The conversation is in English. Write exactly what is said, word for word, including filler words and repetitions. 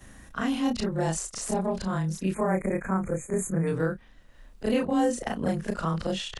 I had to rest several times before I could accomplish this maneuver, but it was at length accomplished.